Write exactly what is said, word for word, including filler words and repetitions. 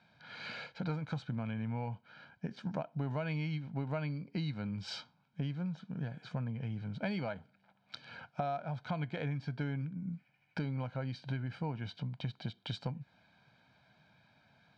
So it doesn't cost me money anymore. It's we're running ev- we're running evens. Evens? Yeah, it's running at evens. Anyway, uh, I was kind of getting into doing doing like I used to do before, just just just just on.